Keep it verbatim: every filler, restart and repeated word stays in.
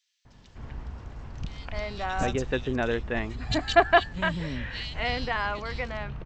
And uh, I guess that's another thing. And uh, we're gonna